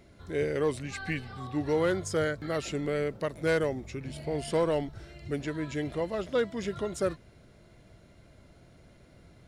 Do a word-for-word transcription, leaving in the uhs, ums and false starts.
rozlicz P I T w Długołęce. Naszym partnerom, czyli sponsorom będziemy dziękować. No i później koncert